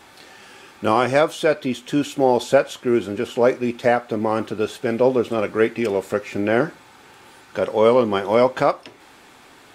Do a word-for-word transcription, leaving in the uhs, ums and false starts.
Now I have set these two small set screws and just lightly tapped them onto the spindle. There's not a great deal of friction there. Got oil in my oil cup.